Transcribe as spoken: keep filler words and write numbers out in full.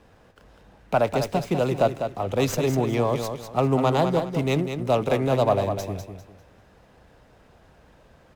Per aquesta fidelitat al rei cerimoniós, el nomenà lloctinent del regne de València.